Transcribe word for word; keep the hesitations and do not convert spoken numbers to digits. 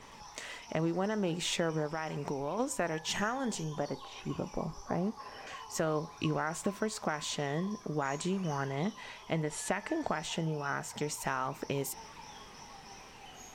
And we want to make sure we're writing goals that are challenging but achievable, right? So you ask the first question, why do you want it? And the second question you ask yourself is,